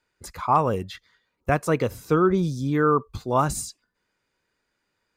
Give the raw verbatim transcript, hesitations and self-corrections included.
college, that's like a thirty year plus